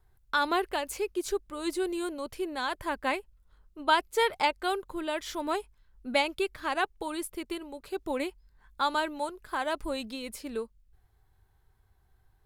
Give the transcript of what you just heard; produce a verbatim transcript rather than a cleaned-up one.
আমার কাছে কিছু প্রয়োজনীয় নথি না থাকায় বাচ্চার অ্যাকাউন্ট খোলার সময় ব্যাঙ্কে খারাপ পরিস্থিতির মুখে পড়ে আমার মন খারাপ হয়ে গিয়েছিল।